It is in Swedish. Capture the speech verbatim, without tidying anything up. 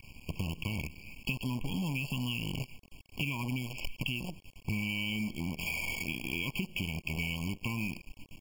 att prata om. Stöter man på många sådana i, i lag nu för tiden? Mm, jag tycker inte det, utan